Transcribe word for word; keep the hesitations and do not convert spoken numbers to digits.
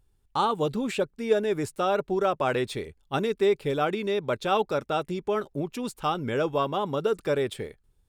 આ વધુ શક્તિ અને વિસ્તાર પૂરા પાડે છે અને તે ખેલાડીને બચાવકર્તાથી પણ ઊંચું સ્થાન મેળવવામાં મદદ કરે છે.